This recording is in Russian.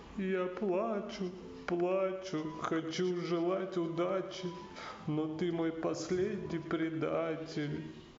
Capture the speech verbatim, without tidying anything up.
Я плачу, плачу, хочу желать удачи, но ты мой последний предатель.